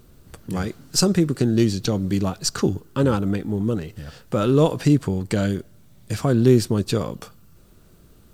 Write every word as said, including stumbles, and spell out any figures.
right? Some people can lose a job and be like, it's cool, I know how to make more money. Yeah. But a lot of people go, if I lose my job,